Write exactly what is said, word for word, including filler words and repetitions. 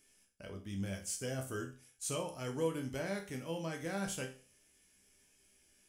That would be Matt Stafford. So I wrote him back, and oh my gosh, I